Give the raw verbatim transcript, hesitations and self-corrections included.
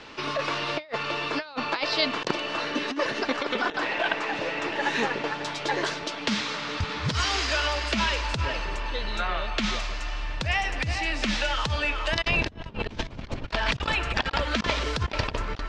Here, no, I should... Bad bitches is the only thing.